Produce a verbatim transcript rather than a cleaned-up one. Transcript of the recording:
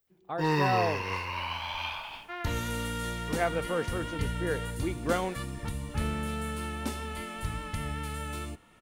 ourselves. We have the first fruits of the Spirit. We groan